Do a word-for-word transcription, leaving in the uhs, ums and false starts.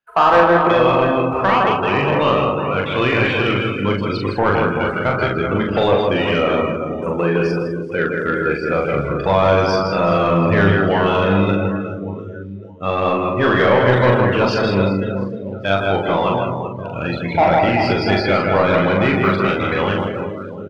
Father uh, probably. Hold on. Actually, I should have looked at this beforehand. I forgot to. Let me pull up the, uh, the latest. There, there, there, there. Replies. Um, here's one. Um, here we go. Here's one from Justin F. O'Connell. Uh, he's from Kentucky. He says, "Hey Scott, Brian, and Wendy, first time emailing.